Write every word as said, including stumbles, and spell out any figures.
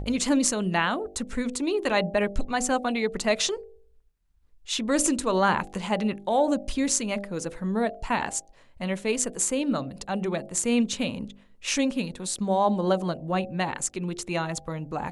And you tell me so now to prove to me that I'd better put myself under your protection? She burst into a laugh that had in it all the piercing echoes of her Murat past, and her face at the same moment underwent the same change, shrinking into a small, malevolent white mask in which the eyes burned black.